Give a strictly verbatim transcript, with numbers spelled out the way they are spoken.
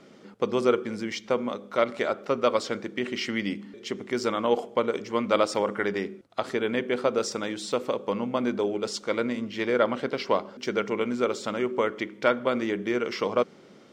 په دوه زره پنځه ویشتم کال کې اته دغه شانتې پیښې شوې دي چې پکې زنانو خپل ژوند د لاسه ورکړی دی. اخیرنۍ پیښه د ثنا یوسف په نوم باندې د ولس کلنې انجلۍ رامخې ته شوه چې د ټولنیزو رسنیو په ټیک ټاک باندې ډېر شهرت